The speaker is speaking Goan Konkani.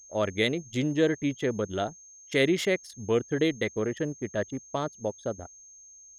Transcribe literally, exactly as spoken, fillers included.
ऑर्गेनिक जिंजर टीचे बदला चेरीशएक्स बर्थडे डॅकोरेशन किटाचीं पांच बॉक्सां धाड.